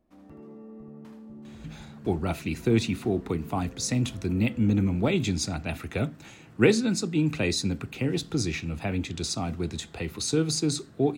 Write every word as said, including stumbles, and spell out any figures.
or roughly thirty-four point five percent of the net minimum wage in South Africa, residents are being placed in the precarious position of having to decide whether to pay for services or